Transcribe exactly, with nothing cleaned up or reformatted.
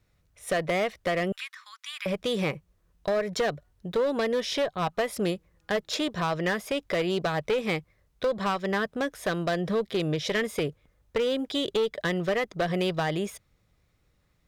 सदैव तरंगित होती रहती हैं, और जब दो मनुष्य आपस में अच्छी भावना से करीब आते हैं, तो भावनात्मक संबंधों के मिश्रण से प्रेम की एक अनवरत बहने वाली